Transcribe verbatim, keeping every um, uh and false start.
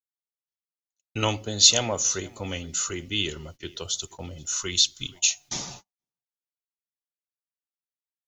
Non pensiamo a free come in free beer, ma piuttosto come in free speech.